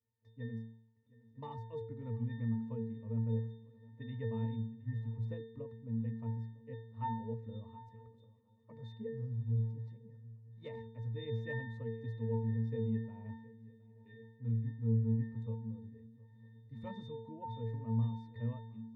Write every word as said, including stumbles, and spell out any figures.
Jamen, Mars også begynder at blive lidt mere mangfoldig, og i hvert fald, at den ikke er bare en lysende krystalblop, men rent faktisk at har en overflade og har ting på sig. Og der sker noget med de her ting, ja. Ja, altså det ser han så ikke det store, fordi han ser lige, at der er øh, noget, noget, noget hvidt på toppen. Noget af det. De første så gode observationer af Mars kræver en